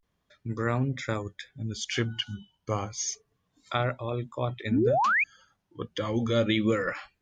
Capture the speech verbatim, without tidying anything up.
Brown trout and striped bass are all caught in the Watauga River.